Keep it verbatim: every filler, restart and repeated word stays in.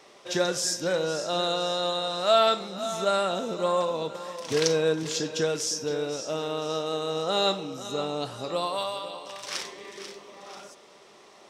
شکسته ام زهرا، دل شکسته ام زهرا.